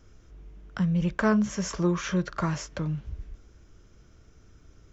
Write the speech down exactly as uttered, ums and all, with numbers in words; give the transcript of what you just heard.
американцы слушают касту